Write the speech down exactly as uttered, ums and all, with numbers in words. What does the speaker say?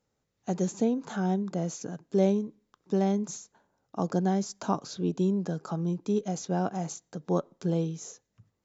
At the same time there's a plan plans organise talks within the community as well as the workplace